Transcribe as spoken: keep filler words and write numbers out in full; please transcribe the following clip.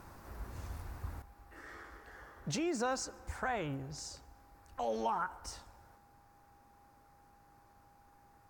Jesus prays a lot.